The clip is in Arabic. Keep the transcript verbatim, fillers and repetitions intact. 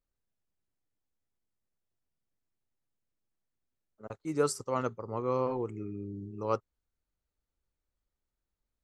اكيد يا اسطى، طبعا البرمجه واللغات